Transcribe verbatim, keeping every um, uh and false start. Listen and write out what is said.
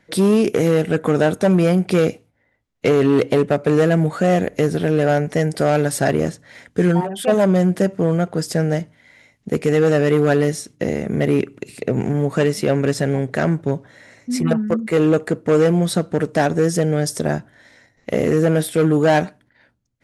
Aquí eh, recordar también que el, el papel de la mujer es relevante en todas las áreas, pero no solamente por una cuestión de, de que debe de haber iguales eh, meri- eh, mujeres y hombres en un campo, sino Ujú. porque lo que podemos aportar desde nuestra, eh, desde nuestro lugar